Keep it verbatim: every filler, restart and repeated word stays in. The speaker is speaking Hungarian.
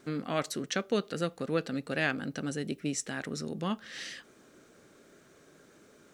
arcul csapott, az akkor volt, amikor elmentem az egyik víztározóba,